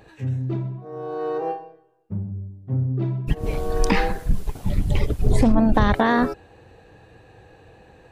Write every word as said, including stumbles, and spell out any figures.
Sementara